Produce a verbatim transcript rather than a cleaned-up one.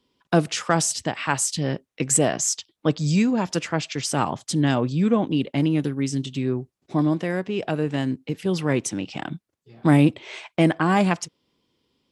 of trust that has to exist. Like you have to trust yourself to know you don't need any other reason to do hormone therapy other than it feels right to me, Kim. Yeah. Right. And I have to